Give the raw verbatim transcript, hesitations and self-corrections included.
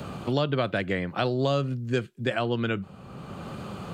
I loved about that game. I loved the the element of